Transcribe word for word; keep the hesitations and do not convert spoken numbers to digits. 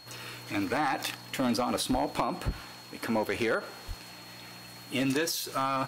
And that turns on a small pump. We come over here. In this uh,